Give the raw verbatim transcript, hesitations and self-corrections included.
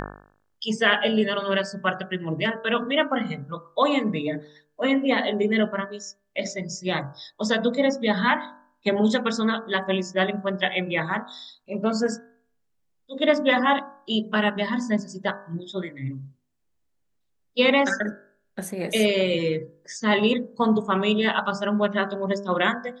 Quizá el dinero no era su parte primordial, pero mira, por ejemplo, hoy en día, hoy en día el dinero para mí es esencial. O sea, tú quieres viajar, que muchas personas la felicidad la encuentra en viajar, entonces tú quieres viajar y para viajar se necesita mucho dinero. Quieres Así es. eh, salir con tu familia a pasar un buen rato en un restaurante,